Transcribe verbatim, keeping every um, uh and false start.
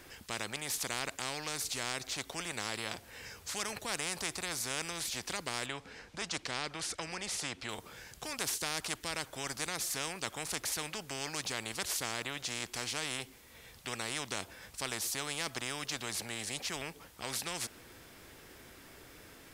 para ministrar aulas de arte culinária. Foram quarenta e três anos de trabalho dedicados ao município, com destaque para a coordenação da confecção do bolo de aniversário de Itajaí. Dona Hilda faleceu em abril de dois mil e vinte e um, aos noventa.